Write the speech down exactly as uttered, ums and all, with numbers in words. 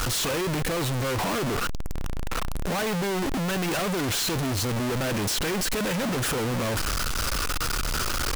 say because of their harbor. Why do many other cities in the United States get ahead of Philadelphia?